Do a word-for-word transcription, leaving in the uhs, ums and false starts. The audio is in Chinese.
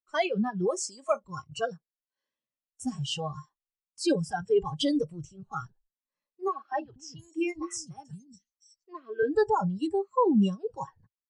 还有那罗媳妇儿管着了。再说啊，就算飞宝真的不听话了，那还有亲爹奶奶呢，哪轮得到你一个后娘管呢？